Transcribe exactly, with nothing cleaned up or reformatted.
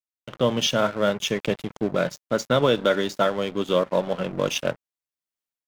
اقدام شهروند شرکتی خوب است، پس نباید برای سرمایه‌گذارها مهم باشد.